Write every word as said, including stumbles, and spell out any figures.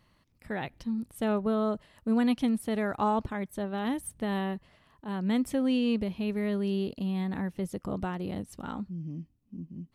Correct. So we'll we want to consider all parts of us, the uh, mentally, behaviorally, and our physical body as well. Mm-hmm. Mm-hmm.